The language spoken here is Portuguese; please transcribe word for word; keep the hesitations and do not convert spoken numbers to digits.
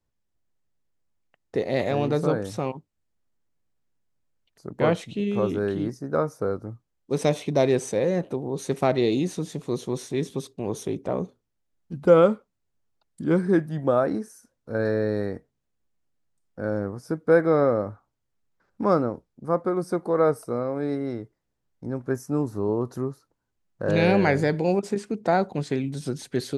Te- É, é É uma das isso aí. opções. Você Eu pode acho que, fazer que isso e dar certo. você acha que daria certo? Você faria isso se fosse você, se fosse com você e tal? Tá. Já é demais. É, é, você pega. Mano, vá pelo seu coração e, e não pense nos outros. Não, mas É, é bom você escutar o conselho das outras pessoas.